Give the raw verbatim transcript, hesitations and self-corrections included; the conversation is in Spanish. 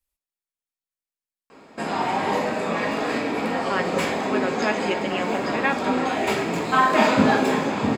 Bueno, claro, yo tenía otra carrera, pero